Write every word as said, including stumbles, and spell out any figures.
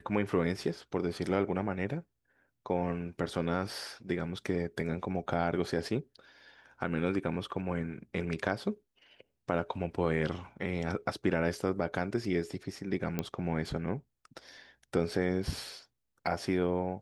como influencias, por decirlo de alguna manera, con personas, digamos, que tengan como cargos y así, al menos digamos como en, en mi caso, para como poder eh, a- aspirar a estas vacantes y es difícil, digamos, como eso, ¿no? Entonces, ha sido